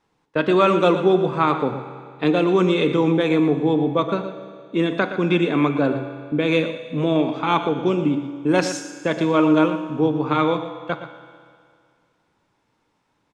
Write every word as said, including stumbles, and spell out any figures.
tatiwal ngal goobu haako e ngal woni e dow mbege mo goobu baka ina takkondiri e maggal mbege mo haako gonɗi les tatiwal ngal goobu haako tak